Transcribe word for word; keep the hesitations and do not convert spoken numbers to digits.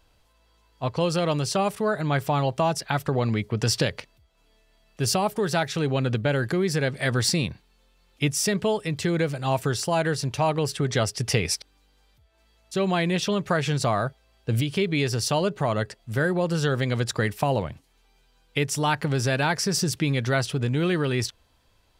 I'll close out on the software and my final thoughts after one week with the stick. The software is actually one of the better G U Is that I've ever seen. It's simple, intuitive, and offers sliders and toggles to adjust to taste. So my initial impressions are, the V K B is a solid product, very well deserving of its great following. Its lack of a Z-axis is being addressed with the newly released